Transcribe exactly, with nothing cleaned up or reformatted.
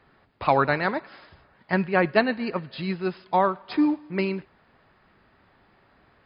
Power dynamics and the identity of Jesus are two main